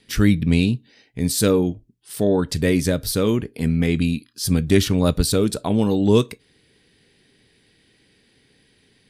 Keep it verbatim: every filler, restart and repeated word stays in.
intrigued me. And so for today's episode and maybe some additional episodes, I want to look